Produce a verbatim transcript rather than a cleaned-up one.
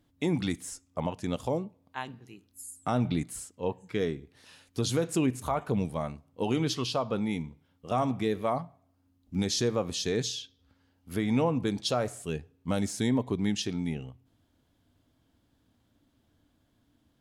אינגליץ, אמרתי נכון? אנגליץ. אנגליץ, אוקיי. תושבי צור יצחק כמובן, הורים לשלושה בנים, רם גבע, בני שבע ושש, וינון בן תשע עשרה, מהנישואים הקודמים של ניר.